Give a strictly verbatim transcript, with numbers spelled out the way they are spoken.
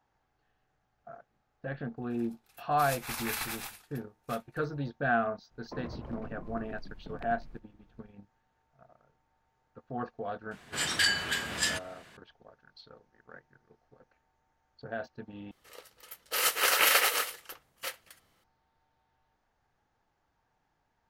Uh, technically, pi could be a solution too, but because of these bounds, the states you can only have one answer, so it has to be between uh, the fourth quadrant and the uh, first quadrant. So let me write here real quick. So it has to be